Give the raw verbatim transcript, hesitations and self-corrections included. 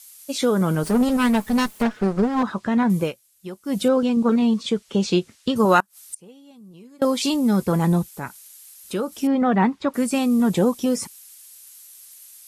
師匠の望みがなくなった不遇を儚なんで、翌上元ごねん出家し、以後は、聖円入道親王と名乗った。承久の乱直前の承久さん。